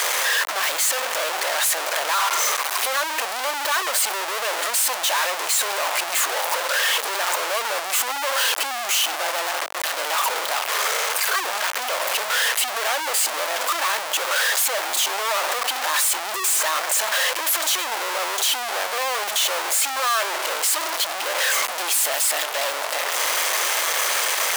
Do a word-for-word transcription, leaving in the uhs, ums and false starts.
ma il serpente era sempre là e anche di lontano si vedeva il rosseggiare dei suoi occhi di fuoco e la colonna di fumo che gli usciva dalla punta della coda. Allora Pinocchio, figurandosi di aver coraggio, si avvicinò a pochi passi di distanza e facendo una vocina dolce, insinuante e sottile, disse al serpente: